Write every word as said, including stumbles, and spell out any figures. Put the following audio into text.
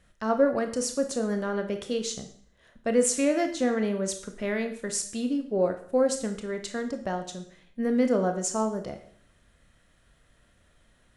Albert went to Switzerland on a vacation, but his fear that Germany was preparing for speedy war forced him to return to Belgium in the middle of his holiday.